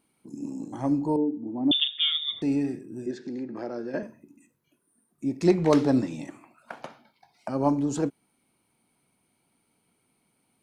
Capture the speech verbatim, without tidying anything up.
हमको घुमाना चाहिए, इसकी लीड बाहर आ जाए। ये क्लिक बॉल पेन नहीं है। अब हम दूसरे